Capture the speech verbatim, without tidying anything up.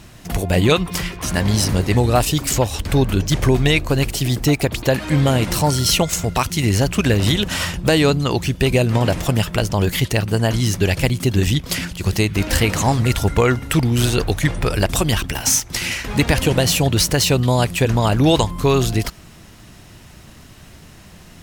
Pour Bayonne, dynamisme démographique, fort taux de diplômés, connectivité, capital humain et transition font partie des atouts de la ville. Bayonne occupe également la première place dans le critère d'analyse de la qualité de vie. Du côté des très grandes métropoles, Toulouse occupe la première place. Des perturbations de stationnement actuellement à Lourdes en cause des